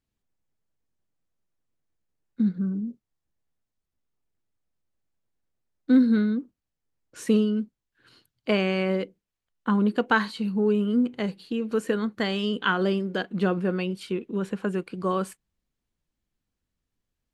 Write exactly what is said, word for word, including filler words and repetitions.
Uhum. Uhum. Sim. Eh, a única parte ruim é que você não tem, além da de obviamente você fazer o que gosta